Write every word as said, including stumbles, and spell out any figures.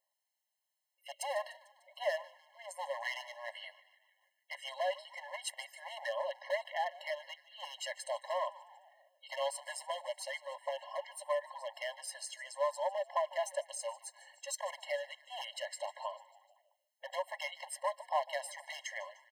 If you did, again, please leave a rating and review. If you like, you can reach me through email at craig at canada e h x dot com. You can also visit my website where you'll find hundreds of articles on Canada's history as well as all my podcast episodes. Just go to canada e h x dot com. And don't forget, you can support the podcast through Patreon.